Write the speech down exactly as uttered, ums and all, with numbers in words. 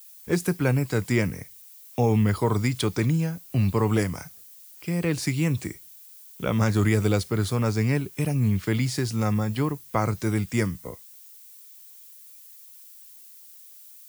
Este planeta tiene, o mejor dicho, tenía un problema, que era el siguiente. La mayoría de las personas en él eran infelices la mayor parte del tiempo.